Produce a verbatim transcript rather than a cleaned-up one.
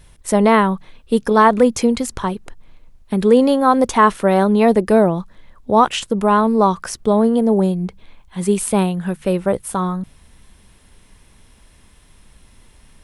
So now he gladly tuned his pipe, and leaning on the taffrail near the girl, watched the brown locks blowing in the wind as he sang her favorite song.